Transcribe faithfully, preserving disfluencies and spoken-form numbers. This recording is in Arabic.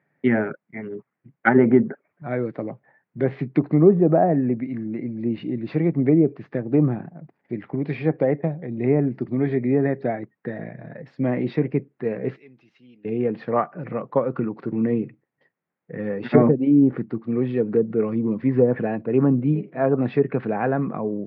هي يعني عالية جدا. ايوه طبعا. بس التكنولوجيا بقى اللي بي... اللي اللي ش- اللي شركه انفيديا بتستخدمها في الكروت الشاشه بتاعتها، اللي هي التكنولوجيا الجديده اللي هي بتاعت آه، اسمها ايه، شركه اس ام تي سي، اللي هي الشراء الرقائق الالكترونيه. آه، الشركه اه دي في التكنولوجيا بجد رهيبه، مفيش زيها في العالم تقريبا، دي اغنى شركه في العالم، او